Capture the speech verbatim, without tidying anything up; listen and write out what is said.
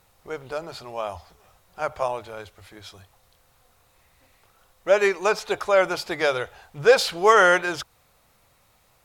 We haven't done this in a while. I apologize profusely. Ready? Let's declare this together. This word is